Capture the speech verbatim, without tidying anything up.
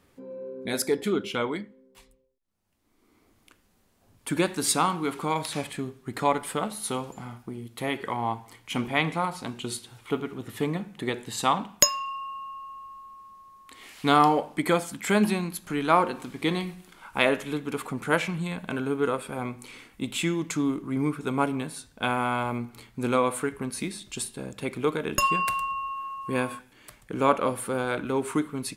Let's get to it, shall we? To get the sound, we of course have to record it first. So uh, we take our champagne glass and just flip it with the finger to get the sound. Now, because the transient's pretty loud at the beginning, I added a little bit of compression here and a little bit of um, E Q to remove the muddiness um, in the lower frequencies. Just uh, take a look at it here. We have a lot of uh, low frequency